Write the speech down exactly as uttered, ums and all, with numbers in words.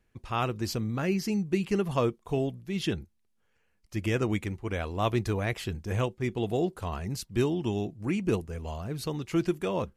part of this amazing beacon of hope called Vision. Together we can put our love into action to help people of all kinds build or rebuild their lives on the truth of God.